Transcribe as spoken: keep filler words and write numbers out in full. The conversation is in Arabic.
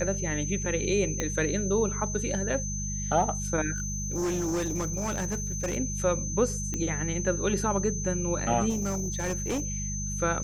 هدف، يعني في فريقين، الفريقين دول حطوا فيه اهداف. اه ف وال- والمجموع الاهداف في الفريقين، فبص يعني انت بتقولي صعبه جدا اه وقديمه ومش عارف ايه. ف